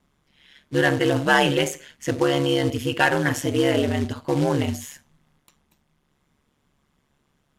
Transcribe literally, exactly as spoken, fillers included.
Durante los bailes se pueden identificar una serie de elementos comunes.